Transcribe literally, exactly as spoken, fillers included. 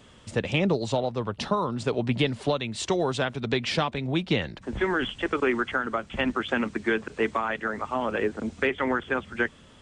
that handles all of the returns that will begin flooding stores after the big shopping weekend. Consumers typically return about ten percent of the goods that they buy during the holidays, and based on where sales project